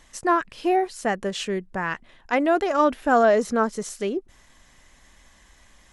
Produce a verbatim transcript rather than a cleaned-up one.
"Snack here," said the shrewd Bat. "I know the old fellow is not asleep."